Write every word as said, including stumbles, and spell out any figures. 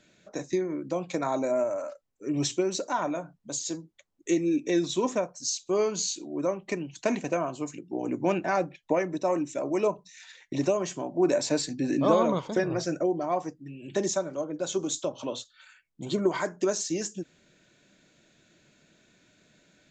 تاثير دانكن على السبيرز اعلى، بس الظروف بتاعت السبيرز ودانكن مختلفه تماما عن ظروف ليبرون. ليبرون قاعد برايم بتاعه اللي في اوله، اللي ده مش موجوده اساسا. الاداره فين مثلا اول ما عرفت من ثاني سنه الراجل ده سوبر ستار، خلاص نجيب له حد بس يسند